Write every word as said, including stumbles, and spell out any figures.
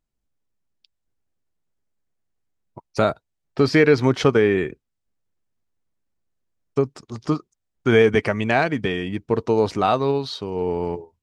O sea, tú sí eres mucho de, tú- tú- tú- de, de caminar y de ir por todos lados o...